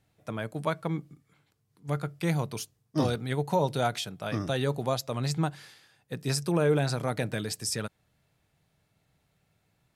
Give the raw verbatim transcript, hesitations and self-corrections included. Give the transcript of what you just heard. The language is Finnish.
tämä joku vaikka, vaikka kehotus, toi, mm. joku call to action tai, mm. tai joku vastaava, niin sitten mä, et, ja se tulee yleensä rakenteellisesti siellä